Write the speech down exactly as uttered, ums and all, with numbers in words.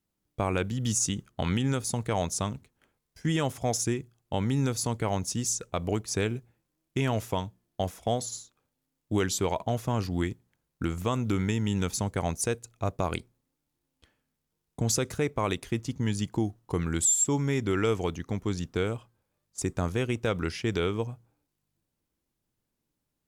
par la B B C en mille neuf cent quarante-cinq, puis en français en mille neuf cent quarante-six à Bruxelles et enfin en France où elle sera enfin jouée le vingt-deux mai mille neuf cent quarante-sept à Paris. Consacré par les critiques musicaux comme le sommet de l'œuvre du compositeur, c'est un véritable chef-d'œuvre